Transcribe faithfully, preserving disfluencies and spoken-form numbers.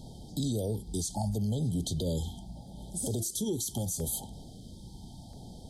Eel is on the menu today, but it's too expensive.